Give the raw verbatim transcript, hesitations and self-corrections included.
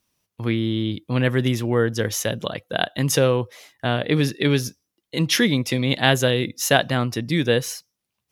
we, whenever these words are said like that. And so uh, it was, it was intriguing to me as I sat down to do this,